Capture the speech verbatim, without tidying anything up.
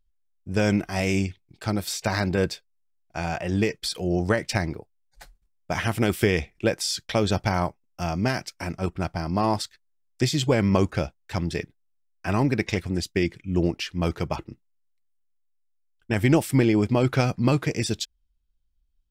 than a kind of standard uh, ellipse or rectangle. But have no fear. Let's close up our uh, matte and open up our mask. This is where Mocha comes in. And I'm going to click on this big Launch Mocha button. Now, if you're not familiar with Mocha, Mocha is a